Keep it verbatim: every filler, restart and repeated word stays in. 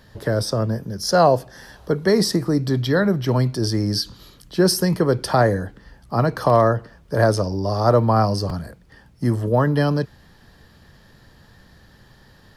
podcasts on it in itself. But basically, degenerative joint disease, just think of a tire on a car that has a lot of miles on it. You've worn down the